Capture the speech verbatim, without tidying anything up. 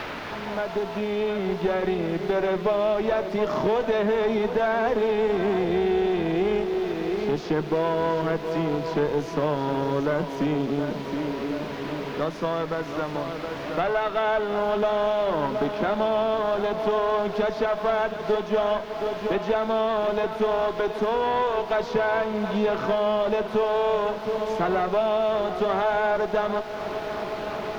محمد دیگری به روایتی خود حیدری، چه شباهتی چه اصالتی یا صاحب الزمان. بلغ المولا به کمال تو کشفت دجا، به جمال تو به تو قشنگی خال تو صلوات و هر دم